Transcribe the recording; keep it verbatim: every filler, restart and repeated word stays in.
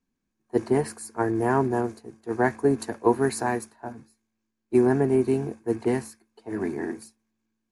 The discs are now mounted directly to oversized hubs, eliminating the disc carriers.